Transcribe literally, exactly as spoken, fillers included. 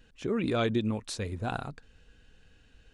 Surely I did not say that.